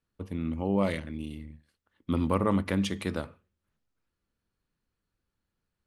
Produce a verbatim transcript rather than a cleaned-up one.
ان هو يعني من بره ما كانش كده.